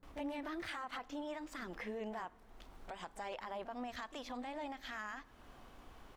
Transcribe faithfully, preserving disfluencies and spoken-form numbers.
เป็นไงบ้างคะพักที่นี่ตั้งสามคืนแบบประทับใจอะไรบ้างไหมคะติชมได้เลยนะคะ